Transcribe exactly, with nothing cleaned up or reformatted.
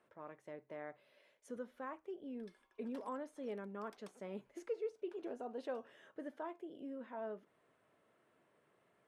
products out there. So the fact that you've, and you honestly, and I'm not just saying this because you're speaking to us on the show, but the fact that you have